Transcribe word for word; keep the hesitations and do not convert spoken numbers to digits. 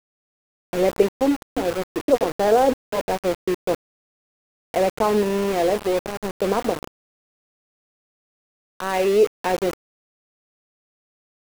Ela performou, pronto, ela vai pra Recife, ela é calminha, ela é boa pra gente tomar banho. Aí a gente